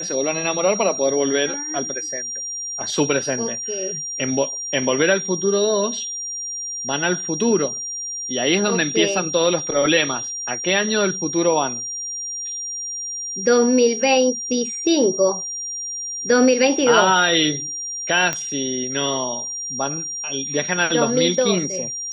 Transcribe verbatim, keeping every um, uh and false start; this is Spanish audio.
se vuelvan a enamorar para poder volver ah, al presente, a su presente. Okay. En, en Volver al Futuro dos, van al futuro. Y ahí es donde okay. empiezan todos los problemas. ¿A qué año del futuro van? dos mil veinticinco. dos mil veintidós. Ay, casi, no. Van al, viajan al dos mil quince.